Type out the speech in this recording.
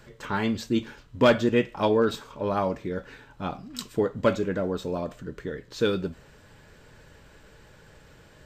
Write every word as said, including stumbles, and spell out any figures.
times the budgeted hours allowed here uh, for budgeted hours allowed for the period. So the